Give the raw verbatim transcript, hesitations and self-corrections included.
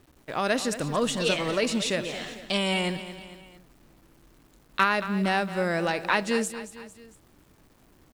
oh, that's just emotions yeah. of a relationship. Yeah. And I've never, like, I just,